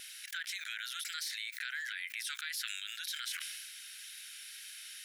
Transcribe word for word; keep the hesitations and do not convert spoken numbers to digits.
ताची गरजूच नासली कारण लायटीचो कांय संबंदूच नासलो.